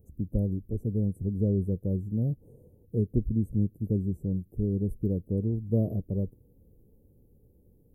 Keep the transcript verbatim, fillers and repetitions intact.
szpitali posiadających oddziały zakaźne. Kupiliśmy kilkadziesiąt respiratorów, dwa aparaty